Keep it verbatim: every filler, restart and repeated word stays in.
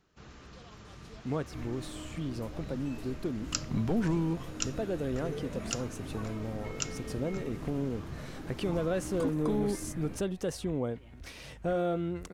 Moi, Thibaut, suis en compagnie de Tony. Bonjour. Mais pas d'Adrien, qui est absent exceptionnellement cette semaine et qu'on, à qui on adresse nos, nos, notre salutation. Ouais. Euh,